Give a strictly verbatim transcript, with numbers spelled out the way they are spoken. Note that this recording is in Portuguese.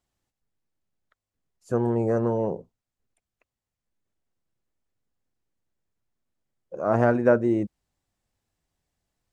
Se eu não me engano, a realidade